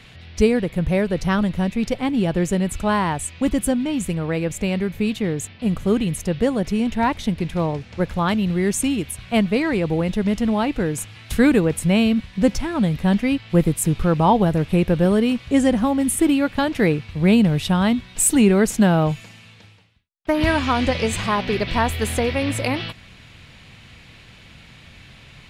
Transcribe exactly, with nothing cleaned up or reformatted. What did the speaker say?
Dare to compare the Town and Country to any others in its class with its amazing array of standard features, including stability and traction control, reclining rear seats, and variable intermittent wipers. True to its name, the Town and Country, with its superb all-weather capability, is at home in city or country, rain or shine, sleet or snow. Thayer Honda is happy to pass the savings and